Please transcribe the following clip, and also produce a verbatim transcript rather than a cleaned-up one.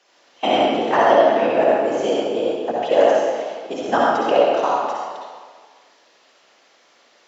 And the other mirror within it appears is not to get caught.